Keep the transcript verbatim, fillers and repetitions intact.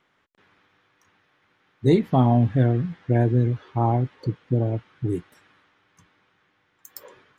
They found her rather hard to put up with.